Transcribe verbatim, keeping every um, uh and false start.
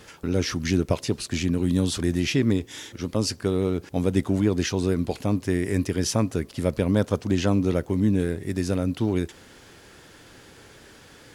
Là, je suis obligé de partir parce que j'ai une réunion sur les déchets, mais je pense qu'on va découvrir des choses importantes et intéressantes qui vont permettre à tous les gens de la commune et des alentours